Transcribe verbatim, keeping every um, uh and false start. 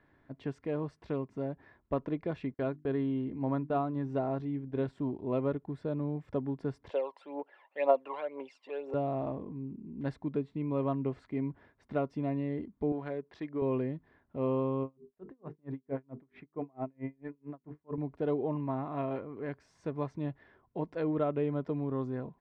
českého střelce Patrika Schicka, který momentálně září v dresu Leverkusenu. V tabulce střelců je na druhém místě za neskutečným Lewandowským, ztrácí na něj pouhé tři góly. Co ty vlastně říkáš na tu šikománii, na tu formu, kterou on má a jak se vlastně od Eura, dejme tomu, rozjel?